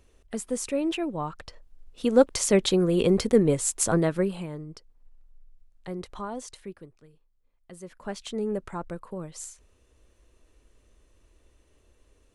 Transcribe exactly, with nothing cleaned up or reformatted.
As the stranger walked, he looked searchingly into the mists on every hand, and paused frequently, as if questioning the proper course.